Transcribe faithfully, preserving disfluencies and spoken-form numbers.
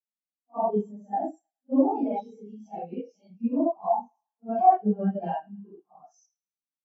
For businesses, lower electricity tariffs and fuel costs will help lower their input costs.